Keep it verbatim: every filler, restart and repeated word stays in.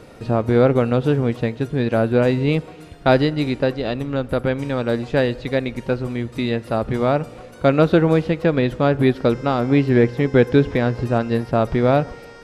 Sahabat Gornoso Shumichenko Rajurai Rajan ji Gita ji Anim Lamta Pemina Malalisha Yachika Nikita Sumyukti Jan Sahapivar Gornoso Shumichenko Mesh Kumar Pius Kalpana Amish Vexmi Petrus Piansi Sanjan Sahapivar